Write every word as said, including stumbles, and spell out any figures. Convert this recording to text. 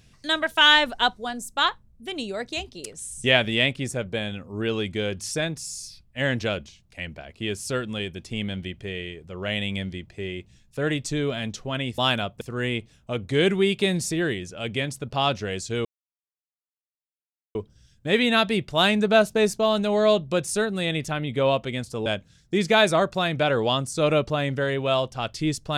Number five, up one spot, the New York Yankees. Yeah, the Yankees have been really good since Aaron Judge came back. He is certainly the team M V P, the reigning M V P. thirty-two and twenty lineup. Three, a good weekend series against the Padres, who maybe not be playing the best baseball in the world, but certainly anytime you go up against a lead, these guys are playing better. Juan Soto playing very well, Tatis playing